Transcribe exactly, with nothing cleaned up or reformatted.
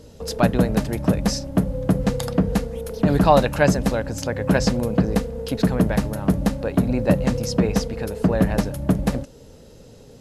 It's by doing the three clicks. And we call it a crescent flare because it's like a crescent moon because it keeps coming back around. But you leave that empty space because a flare has a